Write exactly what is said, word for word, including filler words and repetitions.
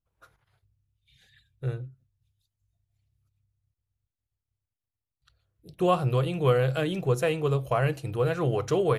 嗯，多很多英国人，呃，英国在英国的华人挺多，但是我周围